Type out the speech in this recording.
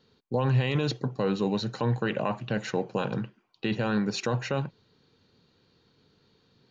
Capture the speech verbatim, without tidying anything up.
Longhainer's proposal was a concrete architectural plan, detailing the structure